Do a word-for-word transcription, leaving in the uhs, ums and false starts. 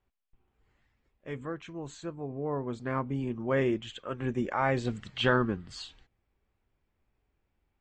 A virtual civil war was now being waged under the eyes of the Germans.